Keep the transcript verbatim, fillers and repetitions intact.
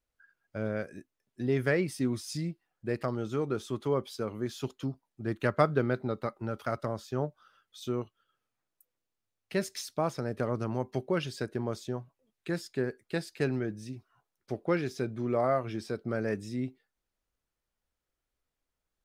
Euh, l'éveil, c'est aussi d'être en mesure de s'auto-observer, surtout, d'être capable de mettre notre, notre attention sur qu'est-ce qui se passe à l'intérieur de moi, pourquoi j'ai cette émotion, qu'est-ce que, qu'est-ce qu'elle me dit, pourquoi j'ai cette douleur, j'ai cette maladie.